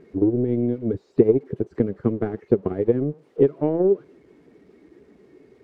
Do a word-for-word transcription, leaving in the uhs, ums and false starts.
looming mistake that's going to come back to bite him. It all